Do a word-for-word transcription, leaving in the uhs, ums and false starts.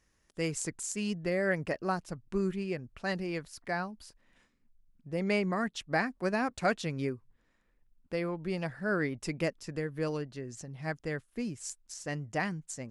they succeed there and get lots of booty and plenty of scalps, they may march back without touching you. They will be in a hurry to get to their villages and have their feasts and dancing.